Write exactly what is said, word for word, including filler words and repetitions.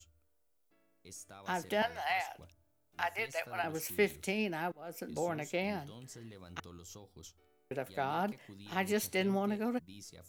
I've done that. I did that when I was fifteen. I wasn't born again. Of God, I just didn't want to go to